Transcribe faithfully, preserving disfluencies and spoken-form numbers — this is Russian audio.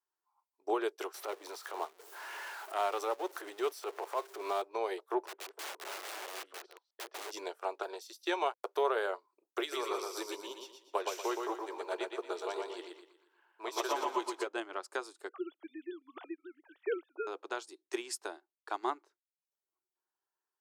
более трехсот бизнес-команд. А разработка ведется по факту на одной крупной единая фронтальная система, которая призвана заменить большой крупный монолит под названием Ериль. Мы сейчас будем годами рассказывать, как вы распределили монолит на микросервисы. Подожди, триста команд?